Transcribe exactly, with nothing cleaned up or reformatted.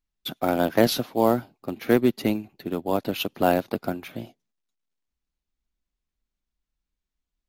are a reservoir contributing to the water supply of the country.